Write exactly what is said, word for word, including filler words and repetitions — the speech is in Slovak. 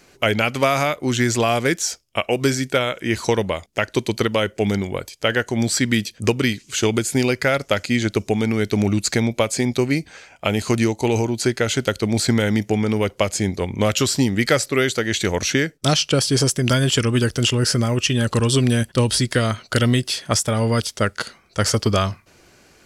Aj nadváha už je zlá vec a obezita je choroba. Takto to treba aj pomenúvať. Tak ako musí byť dobrý všeobecný lekár taký, že to pomenuje tomu ľudskému pacientovi a nechodí okolo horúcej kaše, tak to musíme aj my pomenúvať pacientom. No a čo s ním? Vykastruješ, tak ešte horšie? Našťastie sa s tým dá niečo robiť, ak ten človek sa naučí nejako rozumne toho psíka krmiť a stravovať, tak, tak sa to dá.